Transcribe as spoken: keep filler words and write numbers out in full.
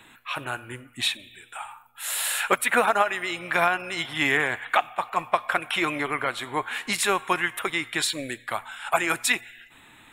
하나님이십니다. 어찌 그 하나님이 인간이기에 깜빡깜빡한 기억력을 가지고 잊어버릴 턱이 있겠습니까? 아니 어찌